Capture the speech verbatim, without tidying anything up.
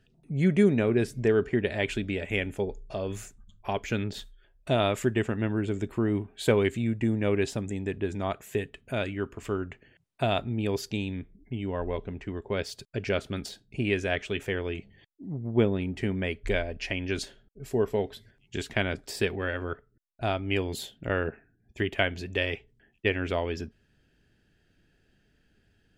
You do notice there appear to actually be a handful of options uh, for different members of the crew. So if you do notice something that does not fit uh, your preferred uh, meal scheme, you are welcome to request adjustments. He is actually fairly willing to make uh, changes for folks. Just kind of sit wherever. Uh, meals are three times a day. Dinner's always a